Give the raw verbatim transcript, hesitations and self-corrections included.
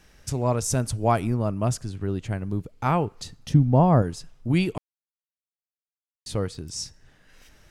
makes a lot of sense why Elon Musk is really trying to move out to Mars. We are sources.